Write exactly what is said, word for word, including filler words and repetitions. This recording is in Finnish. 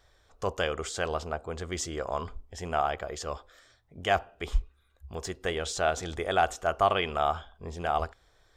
toteudu sellaisena kuin se visio on, ja siinä on aika iso gäppi. Mutta sitten jos sä silti elät sitä tarinaa, niin siinä alkaa